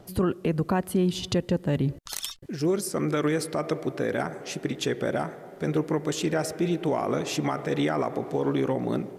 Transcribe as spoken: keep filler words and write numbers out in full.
Ministrul Educației și Cercetării. Jur să-mi dăruiesc toată puterea și priceperea pentru propășirea spirituală și materială a poporului român,